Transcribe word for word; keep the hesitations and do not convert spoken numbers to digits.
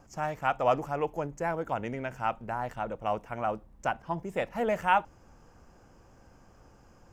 ใช่ครับแต่ว่าลูกค้ารบกวนแจ้งไว้ก่อนนิดนึงนะครับได้ครับเดี๋ยวเราทางเราจัดห้องพิเศษให้เลยครับ